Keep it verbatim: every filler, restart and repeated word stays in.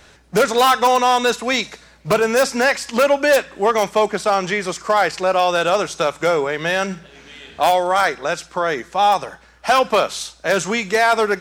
There's a lot going on this week, but in this next little bit, we're going to focus on Jesus Christ. Let all that other stuff go. Amen? Amen. All right, let's pray. Father, help us as we gather together.